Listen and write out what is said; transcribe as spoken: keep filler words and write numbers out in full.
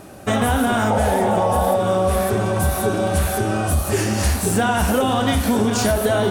زهرانی کوچه